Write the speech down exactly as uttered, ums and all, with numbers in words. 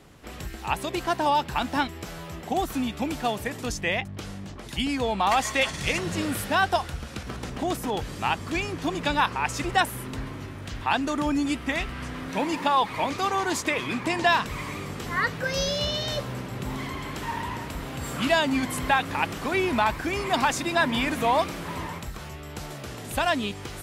遊び方は簡単。コースにトミカをセットしてキーを回してエンジンスタート。コースをマックイーントミカが走り出す。ハンドルを握ってトミカをコントロールして運転だ。かっこいい。ミラーに映ったかっこいいマックイーンの走りが見えるぞ。さらに